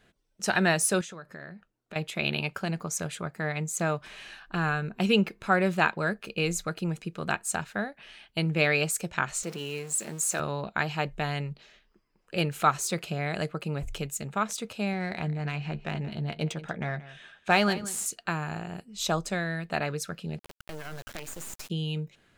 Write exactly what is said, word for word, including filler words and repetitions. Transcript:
so I'm a social worker by training, a clinical social worker. And so um, I think part of that work is working with people that suffer in various capacities. And so I had been in foster care, like working with kids in foster care. And then I had been in an interpartner violence uh, shelter that I was working with on the crisis team.